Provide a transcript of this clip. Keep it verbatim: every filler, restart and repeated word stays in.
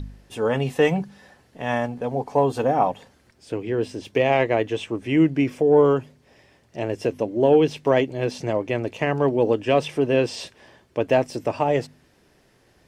or anything, and then we'll close it out. So here's this bag I just reviewed before, and it's at the lowest brightness. Now again, the camera will adjust for this, but that's at the highest.